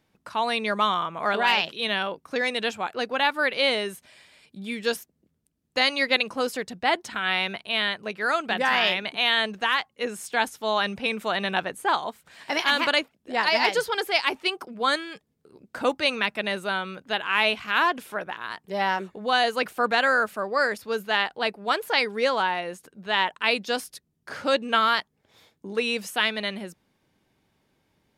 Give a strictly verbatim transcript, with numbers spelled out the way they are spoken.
calling your mom or right. like, you know, clearing the dishwasher, like whatever it is, you just, then you're getting closer to bedtime and like your own bedtime. Right. And that is stressful and painful in and of itself. I mean, um, I ha- but I, yeah, I, I just want to say, I think one coping mechanism that I had for that yeah. was like for better or for worse was that like once I realized that I just could not leave Simon and his